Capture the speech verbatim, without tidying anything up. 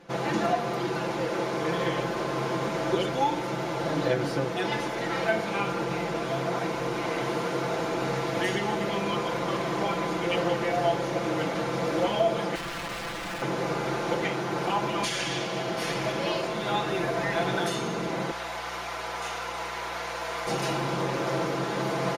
Which school? Emerson. Emerson. They be working on the projects when they work at all the stuff. Okay, I'll be on that. Y'all later. Have a nice one.